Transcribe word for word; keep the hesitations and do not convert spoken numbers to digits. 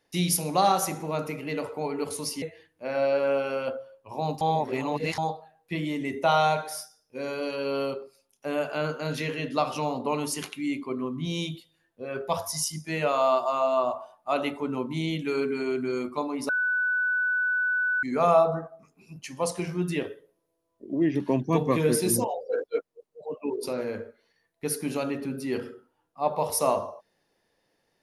S'ils sont là, c'est pour intégrer leur, leur société, euh, rentrant et non payer les taxes, euh, euh, ingérer de l'argent dans le circuit économique, euh, participer à, à, à l'économie, le, le, le, comment ils appellent, tu vois ce que je veux dire? Oui, je comprends. Donc, euh, c'est ça, en fait. Qu'est-ce que j'allais te dire? À part ça,